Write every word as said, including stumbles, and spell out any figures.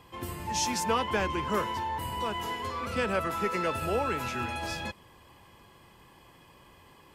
She's not badly hurt, but we can't have her picking up more injuries.